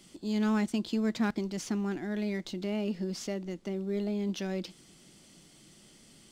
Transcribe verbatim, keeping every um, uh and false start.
You know, I think you were talking to someone earlier today who said that they really enjoyed